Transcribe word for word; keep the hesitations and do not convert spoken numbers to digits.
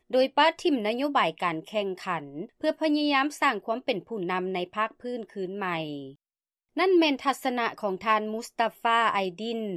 โดยป้าทิ่มนโยบายการแข่งขันเพื่อพยายามสร้างความเป็นผู้นำในภาคพื้นคืนใหม่นั่นแม่นทัศนะของท่านมุสตาฟาไอดิน